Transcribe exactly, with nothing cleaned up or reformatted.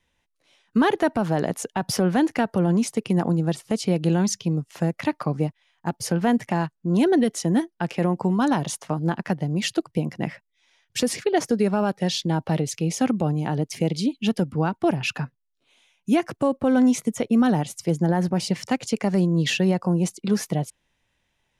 Marta Pawelec, absolwentka polonistyki na Uniwersytecie Jagiellońskim w Krakowie, absolwentka nie medycyny, a kierunku malarstwo na Akademii Sztuk Pięknych. Przez chwilę studiowała też na paryskiej Sorbonie, ale twierdzi, że to była porażka. Jak po polonistyce i malarstwie znalazła się w tak ciekawej niszy, jaką jest ilustracja?